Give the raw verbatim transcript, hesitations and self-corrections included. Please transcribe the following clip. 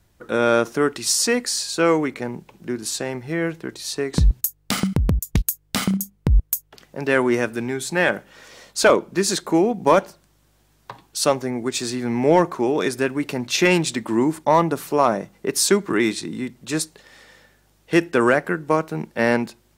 uh, thirty-six, so we can do the same here, thirty-six. And there we have the new snare. So this is cool, but something which is even more cool is that we can change the groove on the fly. It's super easy. You just hit the record button and